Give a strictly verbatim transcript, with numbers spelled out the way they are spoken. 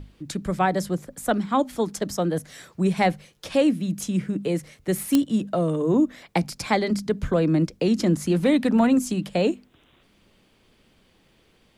To provide us with some helpful tips on this, we have K V T, who is the C E O at Talent Deployment Agency. A very good morning to you, Kay.